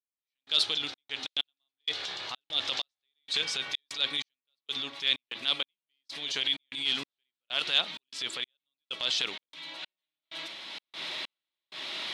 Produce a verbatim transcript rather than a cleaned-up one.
શંકાસ્પદ લૂંટની ઘટનાના મામલે હાલમાં તપાસ થઈ રહી છે. સત્યાવીસ લાખની શંકાસ્પદ લૂંટ થયાની ઘટના બની. બે ઇસમો શરીરની અણીએ લૂંટ કરી ફરાર થયા. પોલીસે ફરિયાદ નોંધી તપાસ શરૂ કરી.